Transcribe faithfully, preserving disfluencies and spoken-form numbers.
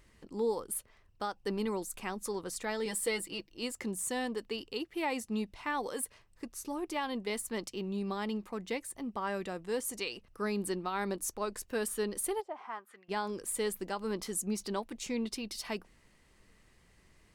laws. But the Minerals Council of Australia says it is concerned that the E P A's new powers could slow down investment in new mining projects and biodiversity. Greens Environment spokesperson Senator Hanson Young says the government has missed an opportunity to take